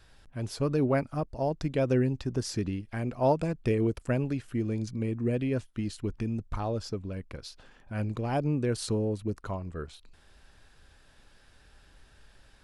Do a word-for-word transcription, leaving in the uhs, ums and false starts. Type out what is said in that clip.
And so they went up all together into the city, and all that day with friendly feelings made ready a feast within the palace of Lycus, and gladdened their souls with converse.